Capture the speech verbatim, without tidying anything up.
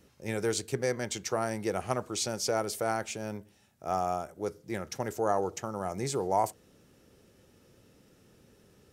You know, there's a commitment to try and get one hundred percent satisfaction uh, with, you know, twenty-four hour turnaround. These are lofty.